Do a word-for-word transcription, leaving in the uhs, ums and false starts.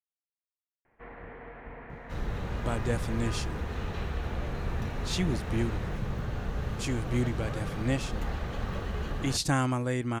By definition, she was beautiful. She was beauty by definition. Each time I laid my